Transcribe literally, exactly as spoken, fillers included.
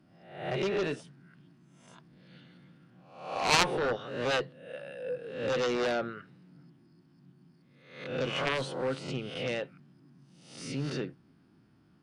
I think that it's awful that, uh, that a, um, that a pro sports team can't seem to